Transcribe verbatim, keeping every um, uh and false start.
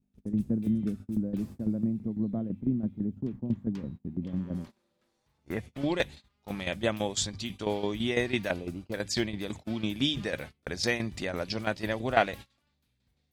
per intervenire sul riscaldamento globale prima che le sue conseguenze divengano. Eppure, come abbiamo sentito ieri dalle dichiarazioni di alcuni leader presenti alla giornata inaugurale,